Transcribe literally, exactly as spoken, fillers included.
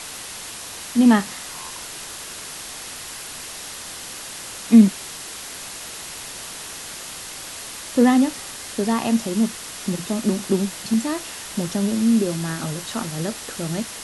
Nhưng mà ừm. Thực ra nhá, thực ra em thấy một một trong đúng đúng, chính xác, một trong những điều mà ở lớp chọn và lớp thường ấy